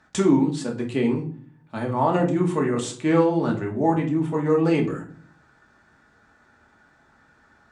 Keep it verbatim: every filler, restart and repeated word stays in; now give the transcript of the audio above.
"Two," said the king, "I have honored you for your skill and rewarded you for your labor."